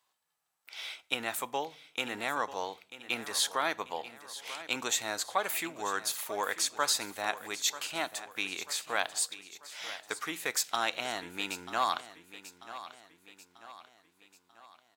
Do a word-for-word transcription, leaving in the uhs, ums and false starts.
Ineffable, inerrable, indescribable. English has quite a few words for expressing that which can't be expressed. The prefix in meaning not